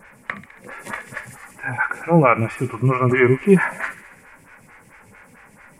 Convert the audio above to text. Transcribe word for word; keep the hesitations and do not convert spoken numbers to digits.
Так, ну ладно, все, тут нужно две руки.